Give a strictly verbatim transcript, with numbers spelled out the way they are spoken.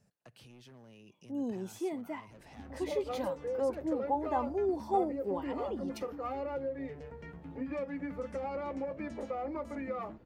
你现在可是整个故宫的幕后管理者。